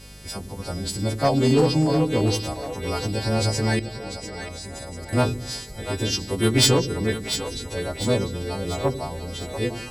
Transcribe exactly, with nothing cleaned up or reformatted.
Quizá un poco también este mercado. Me digo, es un modelo que gusta, porque la gente en general se hace ahí, al final hay que tener su propio piso, pero hombre, piso, que te ir a comer o que le laven la ropa o no sé qué.